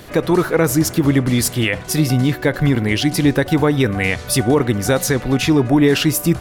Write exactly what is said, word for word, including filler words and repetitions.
которых разыскивали близкие. Среди них как мирные жители, так и военные. Всего организация получила более шести